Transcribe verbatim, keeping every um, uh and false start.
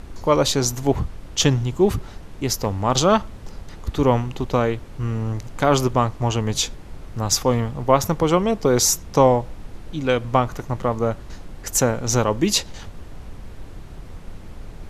składa się z dwóch czynników. Jest to marża, którą tutaj hmm, każdy bank może mieć na swoim własnym poziomie. To jest to, ile bank tak naprawdę chce zarobić.